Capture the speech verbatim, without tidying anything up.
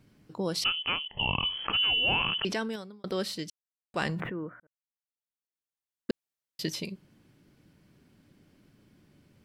过生，比较没有那么多时间关注事情。